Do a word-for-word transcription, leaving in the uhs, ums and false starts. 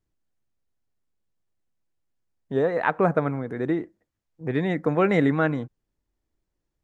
Ya, akulah temanmu itu. Jadi, jadi nih kumpul nih lima nih.